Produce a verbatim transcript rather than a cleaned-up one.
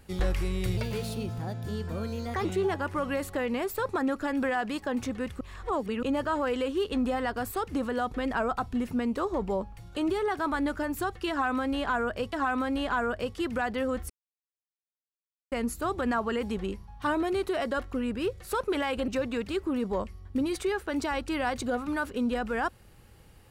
country लगा progress करने सब मनुखन बरा भी कंट्रीब्यूट हो बिरु इनका होइले ही इंडिया लगा सब डेवलपमेंट और अपलिफ्टमेंट होबो इंडिया लगा मनुखन सब के हार्मनी और एक हार्मनी और एक ही ब्रदरहुड सेंस तो बनावले दिबी हार्मनी तो एडॉप्ट करिबी सब मिलाइगन जो ड्यूटी करिबो ministry of Panchayati Raj government of India बरा